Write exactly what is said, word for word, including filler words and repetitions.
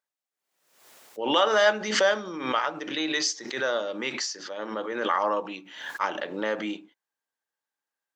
والله الأيام دي فاهم عندي playlist كده mix فاهم ما بين العربي على الأجنبي.